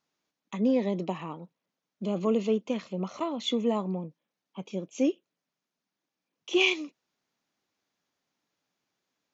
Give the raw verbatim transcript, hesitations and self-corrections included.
אני ארד בהר, ואבוא לביתך, ומחר אשוב לארמון. את תרצי? כן,